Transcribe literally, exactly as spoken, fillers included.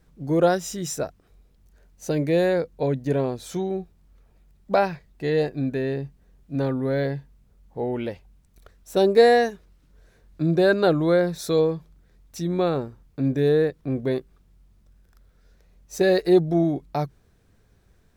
Gurasisa sangge'e ojransu ɓah ke'ende nalue hole sangge ende nalue so tima ende ngbe se ebu.